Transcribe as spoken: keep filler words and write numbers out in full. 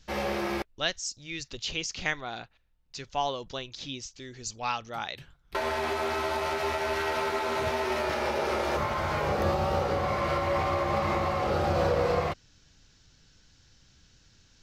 Let's use the chase camera to follow Blaine Keyes through his wild ride.